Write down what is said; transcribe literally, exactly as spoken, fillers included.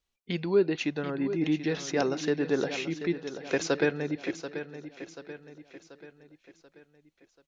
I due decidono di dirigersi alla sede della Ship It per saperne di più.